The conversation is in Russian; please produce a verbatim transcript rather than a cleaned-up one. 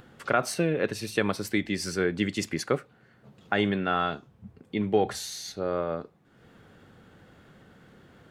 Вкратце, эта система состоит из девяти списков, а именно inbox,